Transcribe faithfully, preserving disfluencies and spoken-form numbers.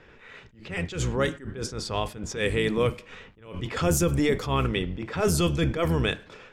You can't just write your business off and say, hey, look, you know, because of the economy, because of the government,